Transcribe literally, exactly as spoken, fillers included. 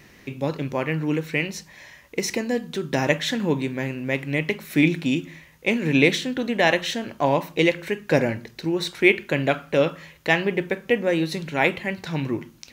एक बहुत important rule है फ्रेंड्स, इसके अंदर जो डायरेक्शन होगी मैग्नेटिक फील्ड की in relation to the direction of electric current through a straight conductor can be depicted by using right hand thumb rule.